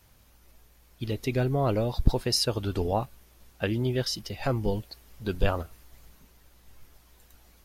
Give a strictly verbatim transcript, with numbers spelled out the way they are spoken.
Il est également alors professeur de droit à l'université Humboldt de Berlin.